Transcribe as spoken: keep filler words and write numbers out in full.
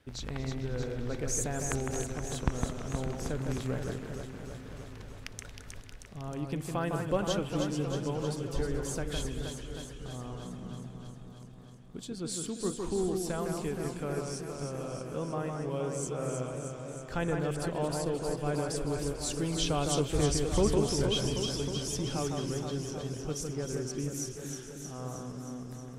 And uh, like a sample comes from a, an old seventies record. Uh, you can find a bunch of these in the bonus material section, um, which is a super cool sound kit because uh, Illmind was uh, kind enough to also provide us with screenshots of his Pro Tools sessions, so you can see how he arranges and puts together his beats. Um,